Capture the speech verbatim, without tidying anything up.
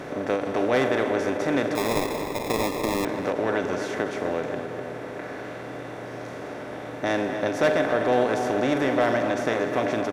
the, the way that it was intended to look, quote unquote, the order the scripts were loaded. And, and second, our goal is to leave the environment in a state that functions